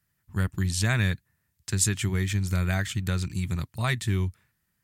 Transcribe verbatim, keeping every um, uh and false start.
represent it to situations that it actually doesn't even apply to,